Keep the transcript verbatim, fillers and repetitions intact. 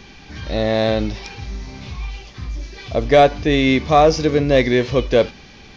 and I've got the positive and negative hooked up